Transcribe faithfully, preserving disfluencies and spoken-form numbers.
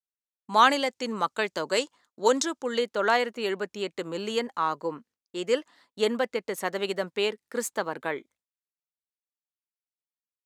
மாநிலத்தின் மக்கள் தொகை ஒன்று புள்ளி தொள்ளாயிரத்தி எழுபத்தி எட்டு மில்லியன் ஆகும், இதில் எண்பத்தெட்டு சதவிகிதம் பேர் கிறிஸ்தவர்கள்.